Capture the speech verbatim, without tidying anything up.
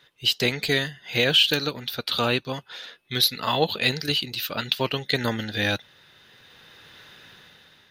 Ich denke, Hersteller und Vertreiber müssen auch endlich in die Verantwortung genommen werden.